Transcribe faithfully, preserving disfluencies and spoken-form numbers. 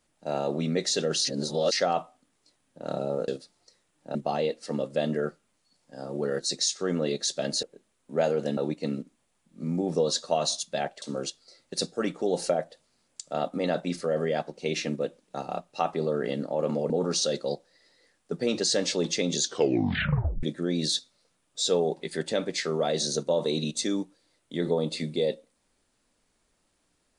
Uh, we mix it ourselves in the shop, uh, and buy it from a vendor uh, where it's extremely expensive, rather than uh, we can move those costs back to customers. It's a pretty cool effect. Uh, may not be for every application, but uh, popular in automotive motorcycle. The paint essentially changes color degrees. So if your temperature rises above eighty-two, you're going to get